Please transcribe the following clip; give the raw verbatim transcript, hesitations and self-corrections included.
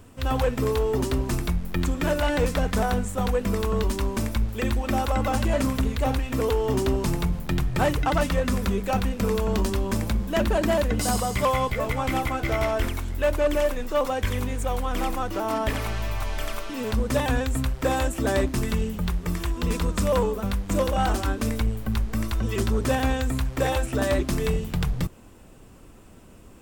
Na welo tunela eka dansa welo libula baba gelungi kabilo ay abagelungi kabilo lebeleri ndabakobwa mwana madala lebeleri ndobajinisa mwana madala you dance dance like me you toba toba me you dance dance like me